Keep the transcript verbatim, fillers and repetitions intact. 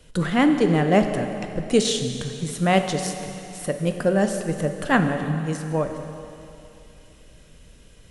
"To hand in a letter a petition to His Majesty," said Nicholas with a tremor in his voice.